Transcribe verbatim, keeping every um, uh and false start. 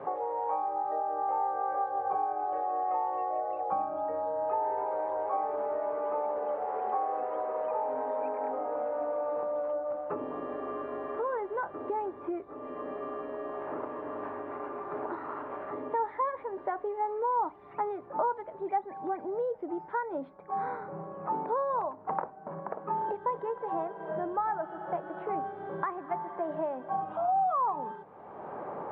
Paula's not going to... He'll hurt himself even more, and it's all because he doesn't want me to be punished. Paul! If I go to him, Mama will suspect the truth. I had better stay here.